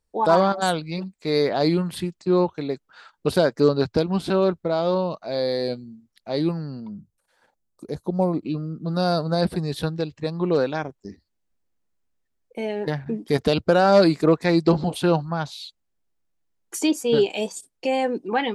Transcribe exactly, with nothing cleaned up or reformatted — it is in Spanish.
Contaban Wow. a alguien que hay un sitio que le, o sea, que donde está el Museo del Prado, eh, hay un, es como un- una, una definición del triángulo del arte, Eh, ¿ya? Que está el Prado y creo que hay dos museos más. sí, Eh, sí, es que, bueno,